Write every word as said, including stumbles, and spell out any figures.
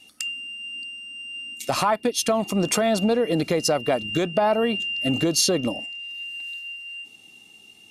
The high-pitched tone from the transmitter indicates I've got good battery and good signal.